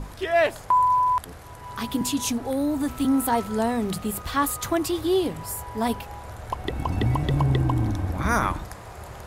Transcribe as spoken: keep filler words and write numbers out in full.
Yes! I can teach you all the things I've learned these past twenty years, like... Wow.